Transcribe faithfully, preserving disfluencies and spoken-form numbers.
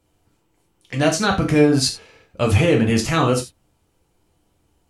And that's not because of him and his talent. That's